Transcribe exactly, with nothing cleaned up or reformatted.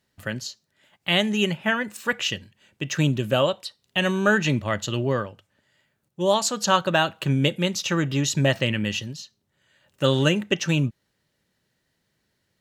conference, and the inherent friction between developed and emerging parts of the world. We'll also talk about commitments to reduce methane emissions, the link between